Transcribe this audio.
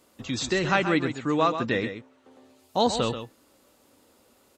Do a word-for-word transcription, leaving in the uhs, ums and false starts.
to stay hydrated throughout the day. Also,